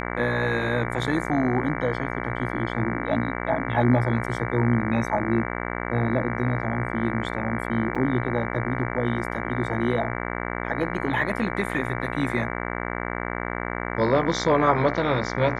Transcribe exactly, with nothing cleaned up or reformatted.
آه، فشايفه انت شايفه تكييف ايه شايف- يعني يعني هل مثلا في شكاوى من الناس عليه؟ آه لا الدنيا تمام فيه مش تمام فيه، قول لي كده، تبريده كويس تبريده سريع، الحاجات دي الحاجات اللي بتفرق في التكييف يعني. والله بص، هو انا عامه انا سمعت